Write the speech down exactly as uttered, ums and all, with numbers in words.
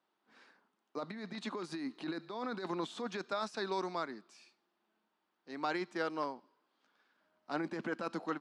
La Bibbia dice così, che le donne devono soggettarsi ai loro mariti. E i mariti hanno, hanno interpretato quel